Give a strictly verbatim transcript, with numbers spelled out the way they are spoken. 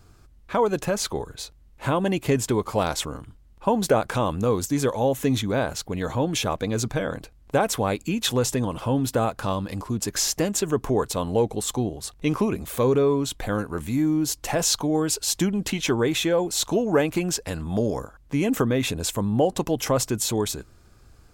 How are the test scores? How many kids to a classroom? Homes dot com knows these are all things you ask when you're home shopping as a parent. That's why each listing on Homes dot com includes extensive reports on local schools, including photos, parent reviews, test scores, student-teacher ratio, school rankings, and more. The information is from multiple trusted sources.